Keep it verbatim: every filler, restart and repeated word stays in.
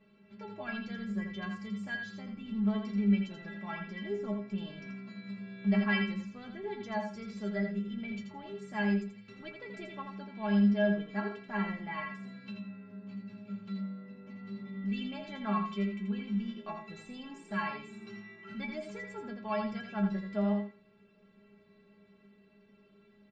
The pointer is adjusted such that the inverted image of the pointer is obtained. The height is further adjusted so that the image coincides with the tip of the pointer without parallax. The image and object will be of the same size. The distance of the pointer from the top